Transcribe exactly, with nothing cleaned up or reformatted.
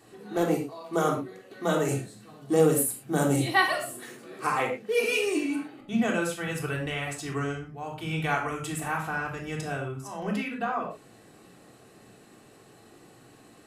Mummy, Mom, Mummy, Lewis, Mummy. Yes. Hi. You know those friends with a nasty room? Walk in, got roaches high-fiving your toes. Oh, when do you get a dog?